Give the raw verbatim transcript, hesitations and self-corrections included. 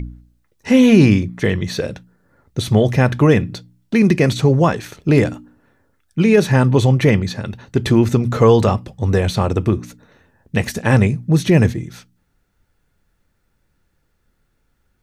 "Hey," Jamie said. The small cat grinned, leaned against her wife, Leah. Leah's hand was on Jamie's hand, the two of them curled up on their side of the booth. Next to Annie was Genevieve.